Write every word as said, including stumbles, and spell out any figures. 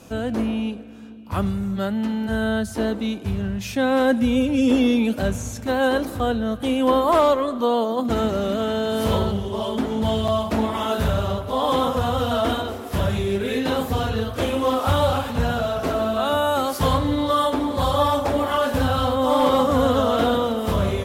عم الناس بإرشادي أزكى الخلق وأرضاها. صلى الله على طه خير الخلق وأحلاها. صلى الله على طه